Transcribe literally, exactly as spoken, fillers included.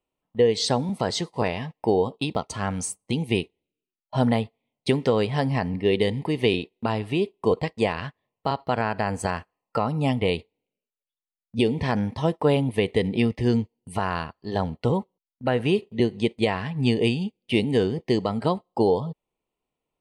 đời sống và sức khỏe của Epoch Times tiếng Việt. Hôm nay, chúng tôi hân hạnh gửi đến quý vị bài viết của tác giả Barbara Danza có nhan đề Dưỡng thành thói quen về tình yêu thương và lòng tốt. Bài viết được dịch giả như ý chuyển ngữ từ bản gốc của